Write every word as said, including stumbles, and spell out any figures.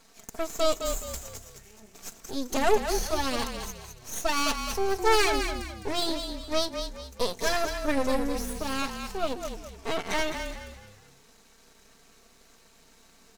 Cause it, you don't sweat. Sweat to them. We, we, it goes for them. Sweat. Uh-uh.